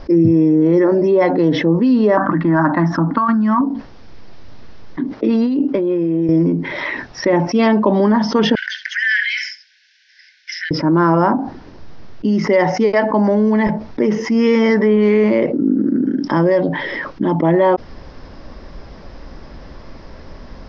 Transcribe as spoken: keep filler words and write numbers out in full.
Eh, era un día que llovía, porque acá es otoño, y eh, se hacían como unas ollas se llamaba, y se hacía como una especie de, a ver, una palabra,